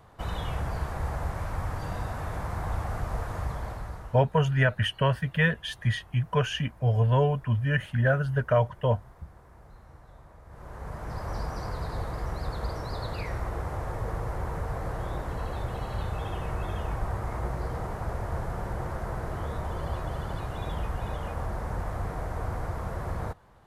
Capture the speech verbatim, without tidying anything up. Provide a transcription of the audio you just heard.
όπως διαπιστώθηκε στις είκοσι οκτώ του δύο χιλιάδες δεκαοκτώ.